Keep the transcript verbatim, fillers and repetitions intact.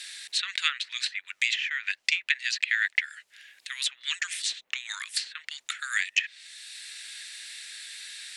Sometimes Lucy would be sure that deep in his character, there was a wonderful store of simple courage.